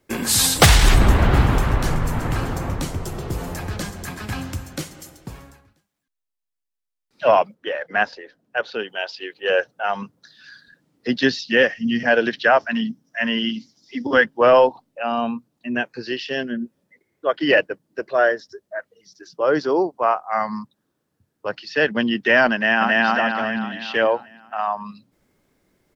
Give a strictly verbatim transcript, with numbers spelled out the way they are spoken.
Oh, yeah, massive. Absolutely massive, yeah. Um, he just, yeah, he knew how to lift you up, and he and he, he worked well um, in that position. And, like, he had the, the players at his disposal, but, um, like you said, when you're down and out, and you start going into your shell, um,